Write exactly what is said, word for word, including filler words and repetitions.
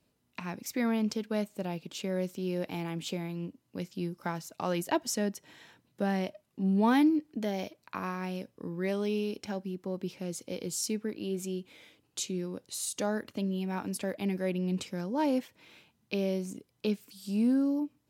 have experimented with that I could share with you, and I'm sharing with you across all these episodes. But one that I really tell people, because it is super easy to start thinking about and start integrating into your life, is if you